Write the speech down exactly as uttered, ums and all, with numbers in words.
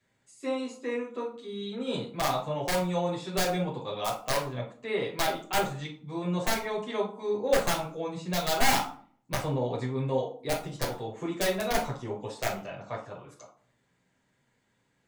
出演している時に、まあ、その本用に取材メモとかがあったわけじゃなくて、まあ、ある種自分の作業記録を参考にしながら、まあ、その自分のやってきたことを振り返りながら書き起こしたみたいな書き方ですか？